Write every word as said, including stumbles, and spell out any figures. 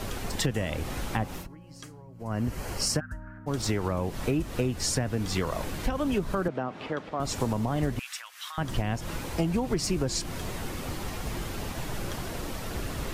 today at three oh one, seven four zero, eight eight seven zero. Tell them you heard about Care Plus from a Minor Detail podcast, and you'll receive a